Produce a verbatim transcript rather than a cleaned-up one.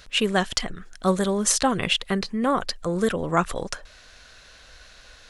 She left him, a little astonished and not a little ruffled.